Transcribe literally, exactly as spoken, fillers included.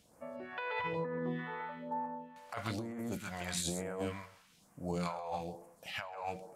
I believe the museum will help